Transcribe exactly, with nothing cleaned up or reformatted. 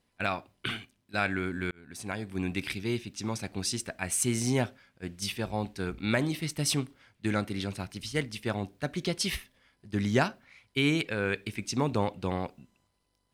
Alors, là, le, le, le scénario que vous nous décrivez, effectivement, ça consiste à saisir euh, différentes manifestations de l'intelligence artificielle, différents applicatifs de l'I A, et euh, effectivement, dans, dans,